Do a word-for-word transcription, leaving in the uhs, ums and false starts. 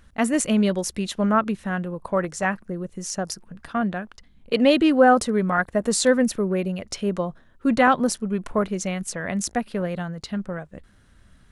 As this amiable speech will not be found to accord exactly with his subsequent conduct, it may be well to remark that the servants were waiting at table, who doubtless would report his answer and speculate on the temper of it.